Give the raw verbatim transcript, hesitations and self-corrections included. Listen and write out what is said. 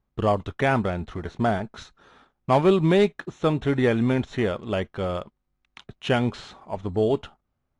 brought the camera in three ds Max. Now we'll make some three D elements here, like uh, chunks of the boat,